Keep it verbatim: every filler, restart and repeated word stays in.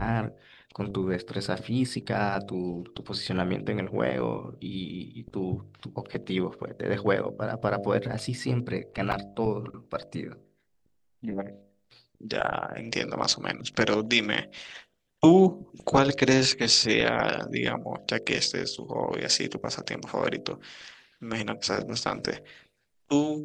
con tu destreza física, tu, tu posicionamiento en el juego y, y tu- tus objetivos pues, de, de juego para, para poder así siempre ganar todos los partidos. Bueno, ya entiendo más o menos, pero dime, ¿tú cuál crees que sea, digamos, ya que este es tu hobby, así, tu pasatiempo favorito? Me imagino que sabes bastante. ¿Tú